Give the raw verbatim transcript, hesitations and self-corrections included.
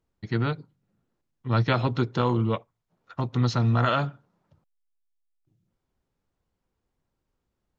كده. وبعد كده أحط التوابل بقى. أحط مثلا مرقة.